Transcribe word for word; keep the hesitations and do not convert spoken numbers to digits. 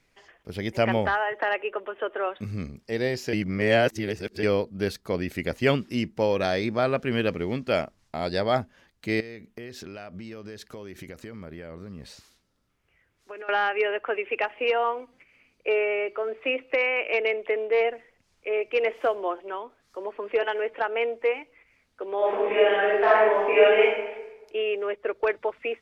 Pues aquí estamos. Encantada de estar aquí con vosotros. Uh-huh. Eres I M E A y eres biodescodificación. Y por ahí va la primera pregunta. Allá va. ¿Qué es la biodescodificación, María Ordóñez? Bueno, la biodescodificación eh, consiste en entender eh, quiénes somos, ¿no? Cómo funciona nuestra mente, cómo funcionan nuestras emociones y nuestro cuerpo físico.